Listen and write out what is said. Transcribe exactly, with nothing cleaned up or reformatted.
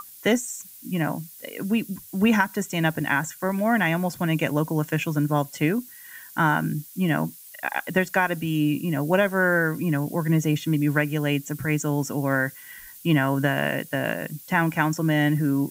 this, you know, we we have to stand up and ask for more. And I almost want to get local officials involved too. Um, you know, there's got to be, you know, whatever, you know, organization maybe regulates appraisals, or, you know, the the town councilman who